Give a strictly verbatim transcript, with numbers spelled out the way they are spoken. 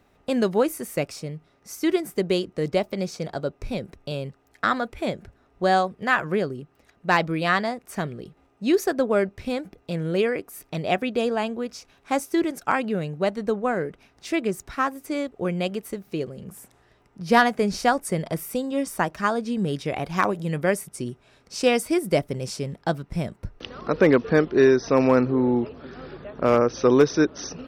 In the Voices section, students debate the definition of a pimp in I'm a Pimp, Well, Not Really by Brianna Tumley. Use of the word pimp in lyrics and everyday language has students arguing whether the word triggers positive or negative feelings. Jonathan Shelton, a senior psychology major at Howard University, shares his definition of a pimp. I think a pimp is someone who uh, solicits